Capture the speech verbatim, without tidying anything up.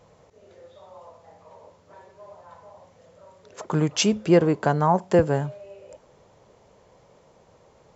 включи первый канал тв